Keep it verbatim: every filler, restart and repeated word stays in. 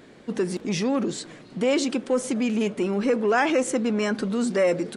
multas e juros, desde que possibilitem o regular recebimento dos débitos